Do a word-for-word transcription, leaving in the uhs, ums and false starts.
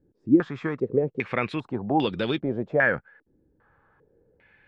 Съешь еще этих мягких французских булок, да выпей же чаю.